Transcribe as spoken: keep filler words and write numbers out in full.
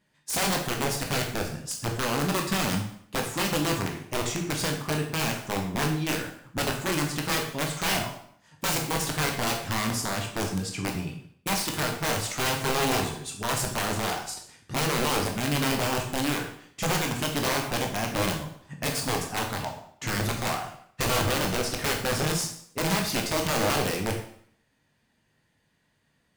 Sign up for Instacart Business, and for a limited time, get free delivery and two percent credit back for one year with a free Instacart Plus trial. Visit instacart.com slash business to redeem. Instacart Plus trial for all users while supplies last. Plan or loans at ninety-nine dollars per year. two hundred fifty dollars credit back minimum. Excludes alcohol. Terms apply. Have you heard of Instacart Business? It helps you take on Friday with